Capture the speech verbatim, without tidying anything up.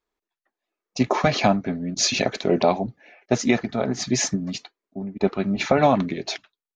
Die Quechan bemühen sich aktuell darum, dass ihr rituelles Wissen nicht unwiederbringlich verloren geht.